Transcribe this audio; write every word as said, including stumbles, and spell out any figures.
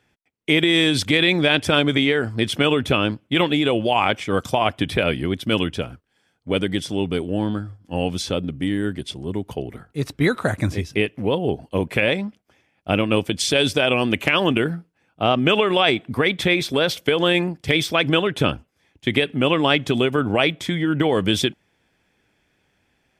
It is getting that time of the year. It's Miller time. You don't need a watch or a clock to tell you. It's Miller time. Weather gets a little bit warmer. All of a sudden, the beer gets a little colder. It's beer cracking season. It, it whoa, okay. I don't know if it says that on the calendar. Uh, Miller Lite, great taste, less filling, tastes like Miller time. To get Miller Lite delivered right to your door, visit